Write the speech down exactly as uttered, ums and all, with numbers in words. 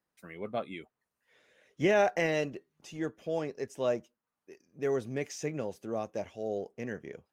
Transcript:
for me. What about you? Yeah, and to your point, it's like there was mixed signals throughout that whole interview.